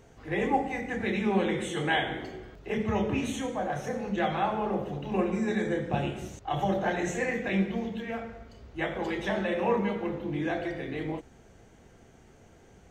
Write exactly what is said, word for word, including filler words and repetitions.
Creemos que este periodo eleccionario es propicio para hacer un llamado a los futuros líderes del país a fortalecer esta industria y aprovechar la enorme oportunidad que tenemos